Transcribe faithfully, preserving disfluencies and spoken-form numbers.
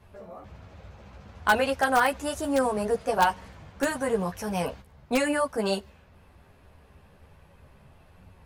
アメリカの アイティー 企業をめぐっては、Google も去年、ニューヨークに